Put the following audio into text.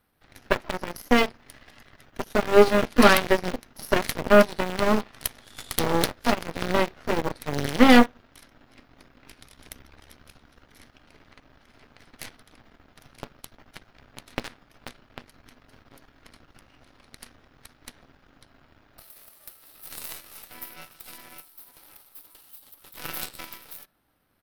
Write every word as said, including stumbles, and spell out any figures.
But as I said, for some reason mine doesn't actually load it anymore, so I have no clue what's going on there.